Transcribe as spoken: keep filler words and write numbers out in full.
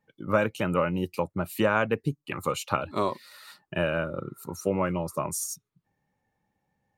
verkligen drar en nitlott med fjärde picken först här. Ja. Eh, får man ju någonstans